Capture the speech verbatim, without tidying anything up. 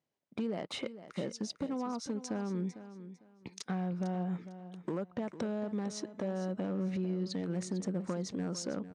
do that shit, because it's been a while since um I've uh looked at the mess the the reviews or listened to the voicemails. So